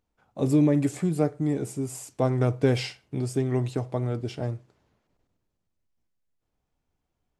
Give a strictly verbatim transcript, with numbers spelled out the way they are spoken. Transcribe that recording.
Also mein Gefühl sagt mir, es ist Bangladesch. Und deswegen logge ich auch Bangladesch ein.